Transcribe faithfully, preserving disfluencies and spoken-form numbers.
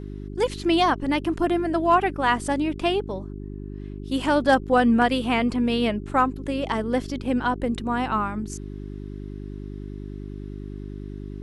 Lift me up and I can put him in the water glass on your table." He held up one muddy hand to me, and promptly I lifted him up into my arms.